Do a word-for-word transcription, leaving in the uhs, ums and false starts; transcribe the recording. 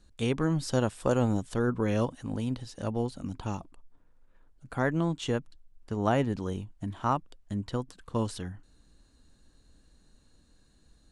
Abram set a foot on the third rail and leaned his elbows on the top. The cardinal chipped delightedly and hopped and tilted closer.